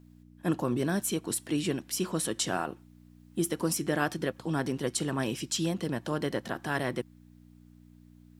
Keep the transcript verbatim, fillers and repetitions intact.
în combinație cu sprijin psihosocial. Este considerat drept una dintre cele mai eficiente metode de tratare a depresiei.